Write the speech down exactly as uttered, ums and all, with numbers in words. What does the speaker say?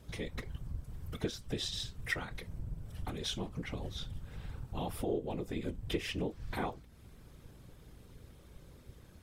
kick, because this track and its smart controls are for one of the additional out